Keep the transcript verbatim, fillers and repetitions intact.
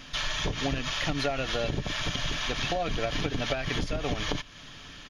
when it comes out of the, the plug that I put in the back of this other one.